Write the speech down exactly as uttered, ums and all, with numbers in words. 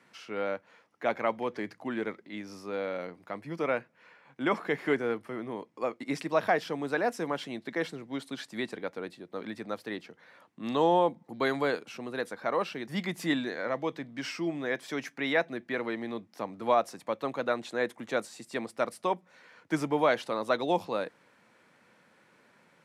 как работает кулер из э, компьютера. Легкая какая-то, ну, если плохая шумоизоляция в машине, ты, конечно же, будешь слышать ветер, который летит, летит навстречу. Но у бэ эм вэ шумоизоляция хорошая, двигатель работает бесшумно, это все очень приятно первые минут там, двадцать. Потом, когда начинает включаться система старт-стоп, ты забываешь, что она заглохла.